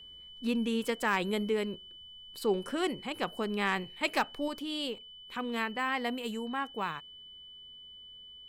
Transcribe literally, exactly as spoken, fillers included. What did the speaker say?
ยินดีจะจ่ายเงินเดือนสูงขึ้นให้กับคนงานให้กับผู้ที่ทำงานได้และมีอายุมากกว่า